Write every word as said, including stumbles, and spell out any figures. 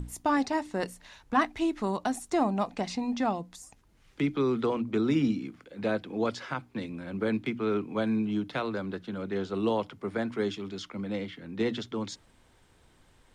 Despite efforts, black people are still not getting jobs. People don't believe that what's happening, and when people, when you tell them that, you know, there's a law to prevent racial discrimination, they just don't.